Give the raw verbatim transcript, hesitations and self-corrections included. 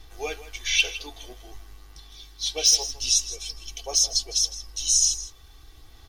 Voie du Château Grosbeau, soixante-dix-neuf mille trois cent soixante-dix